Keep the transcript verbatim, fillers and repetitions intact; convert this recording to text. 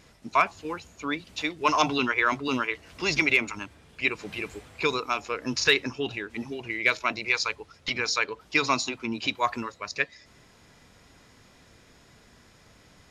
Five, four, three, two, one. On balloon right here. On balloon right here. Please give me damage on him. Beautiful, beautiful. Kill the uh, and stay and hold here and hold here. You guys find D P S cycle. D P S cycle. Heals on Snoop and you keep walking northwest. Okay.